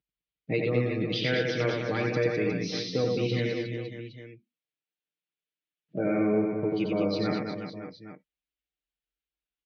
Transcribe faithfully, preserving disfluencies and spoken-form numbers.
I don't even care, it's not flying type, I still beat him. Oh, Pokeball is not.